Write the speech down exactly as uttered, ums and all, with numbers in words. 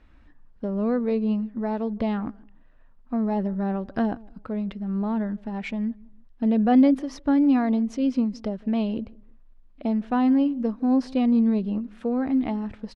The lower rigging rattled down, or rather rattled up, according to the modern fashion. An abundance of spun yarn and seizing stuff made, and finally the whole standing rigging, fore and aft, was